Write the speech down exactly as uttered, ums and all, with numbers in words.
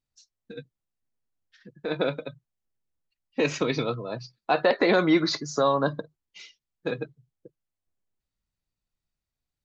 Pessoas normais. Até tenho amigos que são, né?